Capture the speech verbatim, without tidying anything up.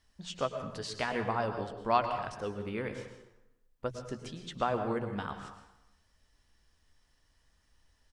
instruct them to scatter Bibles broadcast over the earth, but to teach by word of mouth.